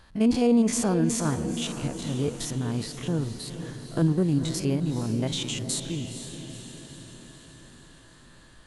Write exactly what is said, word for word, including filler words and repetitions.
Maintaining sullen silence, she kept her lips and eyes closed, unwilling to see anyone lest she should speak.